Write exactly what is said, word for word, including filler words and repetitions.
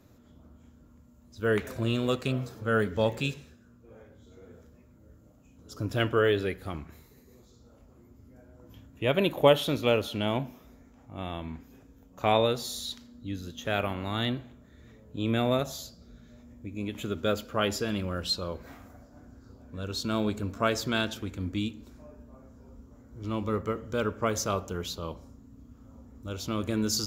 It's very clean looking, very bulky. As contemporary as they come. If you have any questions, let us know. Um, call us, use the chat online, email us. We can get you the best price anywhere, so let us know. We can price match, we can beat. There's no better, better price out there, so let us know. Again, this is